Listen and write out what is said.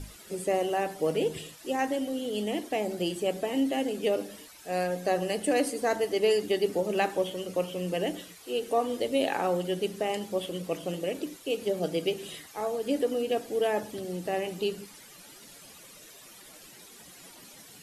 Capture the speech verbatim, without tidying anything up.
मिसाइला परे इहादे मुई इने पैन देइछे पैनटा निजर तारने चॉइस हिसाब से देबे जदि बहला पसंद करसन बेले टी कम देबे आउ जदि पैन पसंद करसन बेले टिके जह देबे आउ जेहेतु मुई पूरा तारे डीप